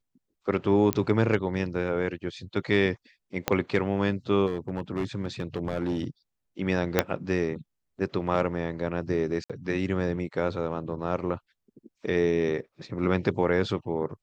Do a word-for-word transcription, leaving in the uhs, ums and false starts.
Pero tú, ¿tú qué me recomiendas? A ver, yo siento que en cualquier momento, como tú lo dices, me siento mal y, y me dan ganas de, de tomar, me dan ganas de, de, de irme de mi casa, de abandonarla, eh, simplemente por eso,